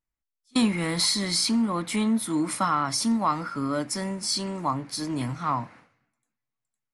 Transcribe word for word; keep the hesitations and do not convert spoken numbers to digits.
建元是新罗君主法兴王和真兴王之年号。